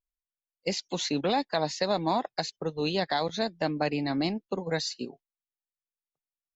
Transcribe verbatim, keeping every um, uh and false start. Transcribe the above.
És possible que la seva mort es produí a causa d'enverinament progressiu.